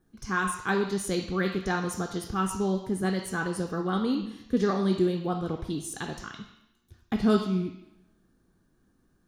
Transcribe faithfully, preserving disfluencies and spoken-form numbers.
task, I would just say break it down as much as possible, because then it's not as overwhelming because you're only doing one little piece at a time. I told you